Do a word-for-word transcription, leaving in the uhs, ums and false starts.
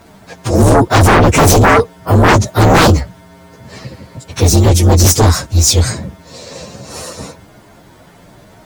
Pour vous avoir le casino en mode online. Le casino du mode histoire, bien sûr.